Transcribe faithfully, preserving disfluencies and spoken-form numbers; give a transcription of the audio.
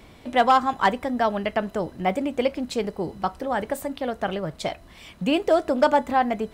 ప్రవాహం అధికంగా ఉండటంతో నదిని తిలకించేందుకు భక్తులు అధిక సంఖ్యలో తరలివచ్చారు. దీంతో తుంగభద్ర నది